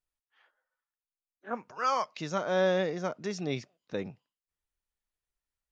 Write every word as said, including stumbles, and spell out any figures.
Camp Rock, is that uh, is that Disney thing?